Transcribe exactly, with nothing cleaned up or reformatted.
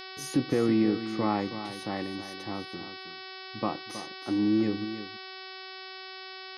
His superior tried to silence Tausen, but a new